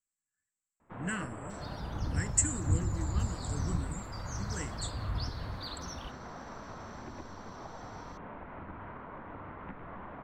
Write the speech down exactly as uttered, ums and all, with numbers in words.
Now, I too will be one of the women who wait.